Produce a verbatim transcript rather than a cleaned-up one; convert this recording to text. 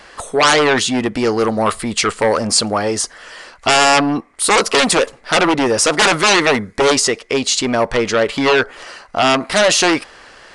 requires you to be a little more featureful in some ways. Um, so let's get into it. How do we do this? I've got a very, very basic H T M L page right here. Um, kind of show you